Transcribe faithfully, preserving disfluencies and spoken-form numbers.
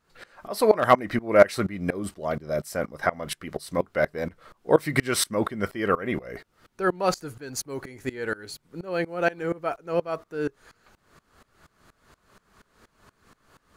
I also wonder how many people would actually be nose-blind to that scent with how much people smoked back then, or if you could just smoke in the theater anyway. There must have been smoking theaters, knowing what I knew about know about the